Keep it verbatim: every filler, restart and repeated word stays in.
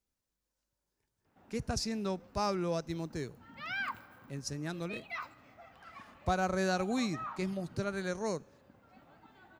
¿Qué está haciendo Pablo a Timoteo? Enseñándole. Para redarguir, que es mostrar el error.